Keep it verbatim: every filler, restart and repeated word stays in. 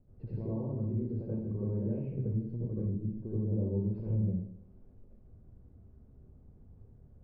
Эти слова могли бы стать руководящим принципом политического диалога в стране.